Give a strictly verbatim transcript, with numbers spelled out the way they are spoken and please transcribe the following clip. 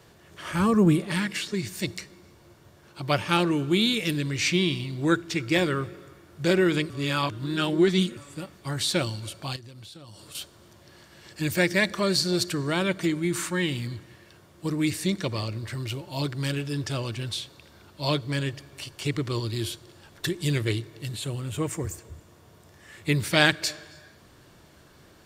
How do we actually think about how do we and the machine work together better than the algorithm? No, we're the, the ourselves by themselves. And in fact, that causes us to radically reframe what do we think about in terms of augmented intelligence, augmented capabilities to innovate, and so on and so forth. In fact,